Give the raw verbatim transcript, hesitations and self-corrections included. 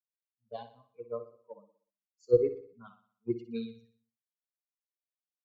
Dano is also called Surit Na, which means